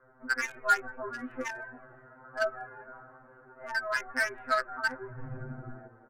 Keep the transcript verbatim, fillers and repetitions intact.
Like